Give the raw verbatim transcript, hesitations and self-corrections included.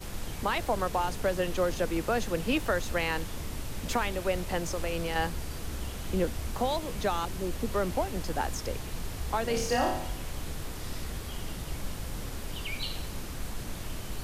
My former boss, President George W. Bush, when he first ran, trying to win Pennsylvania, you know, coal jobs were super important to that state. Are they still?